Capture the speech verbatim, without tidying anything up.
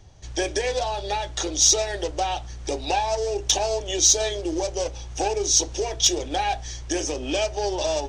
that they are not concerned about the moral tone you're saying to whether voters support you or not. There's a level of